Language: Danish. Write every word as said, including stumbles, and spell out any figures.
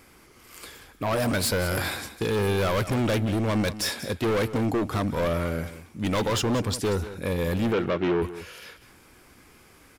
Nå jamen altså, der er jo ikke nogen, der ikke vil indrømme, at, at det var ikke nogen god kamp, og øh, vi nok også underpræsteret. Øh, alligevel var vi jo